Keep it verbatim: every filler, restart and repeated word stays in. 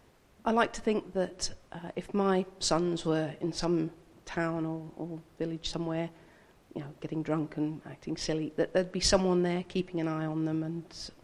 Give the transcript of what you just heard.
I like to think that uh, if my sons were in some town or, or village somewhere, you know, getting drunk and acting silly, that there'd be someone there keeping an eye on them and